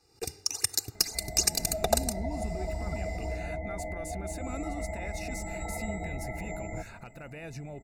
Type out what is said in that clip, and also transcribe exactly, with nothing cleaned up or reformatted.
o uso do equipamento. Nas próximas semanas, os testes se intensificam através de uma